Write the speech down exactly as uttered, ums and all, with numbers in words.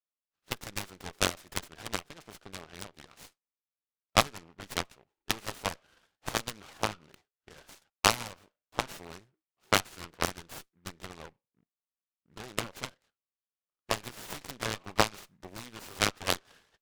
fifteen doesn't go fast. He takes me, hang on, I think I supposed to come down and hang out with you guys. I didn't reach out to him. It was just like, heaven heard me. Yes. I have personally fasted and prayed and been given a million dollar check. Like, just seeking God, well, God, just believe this is not right.